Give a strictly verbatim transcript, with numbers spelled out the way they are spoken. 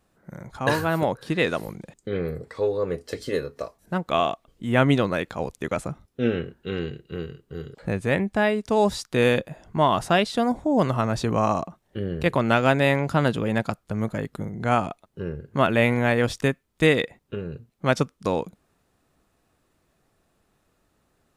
うん、顔がもう綺麗だもんね。うん顔がめっちゃ綺麗だった。なんか嫌味のない顔っていうかさ。うんうんうんうん。で全体通してまあ最初の方の話は、うん、結構長年彼女がいなかった向井くんが、うん、まあ恋愛をしてって、うん、まあちょっと